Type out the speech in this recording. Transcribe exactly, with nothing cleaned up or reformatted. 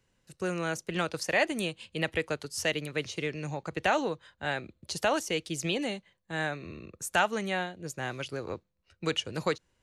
вплинули на спільноту всередині, і, наприклад, тут в сфері венчурного капіталу, чи сталося якісь зміни, ставлення, не знаю, можливо, будь-що, не хочу